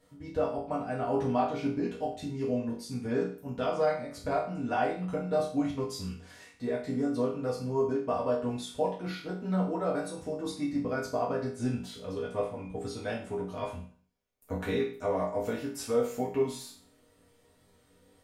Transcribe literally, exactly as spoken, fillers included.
Anbieter, ob man eine automatische Bildoptimierung nutzen will. Und da sagen Experten, Laien können das ruhig nutzen. Deaktivieren sollten das nur Bildbearbeitungsfortgeschrittene oder wenn es um Fotos geht, die bereits bearbeitet sind, also etwa von professionellen Fotografen. Okay, aber auf welche zwölf Fotos